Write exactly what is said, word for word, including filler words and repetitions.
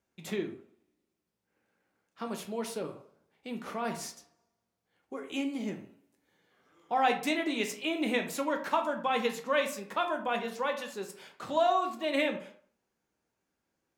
too. How much more so in Christ? We're in him. Our identity is in him, so we're covered by his grace and covered by his righteousness, clothed in him.